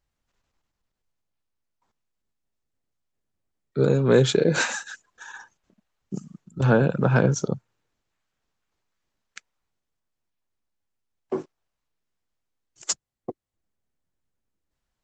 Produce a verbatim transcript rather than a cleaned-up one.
ماشي. ده حقيقة، ده حقيقة الصراحة.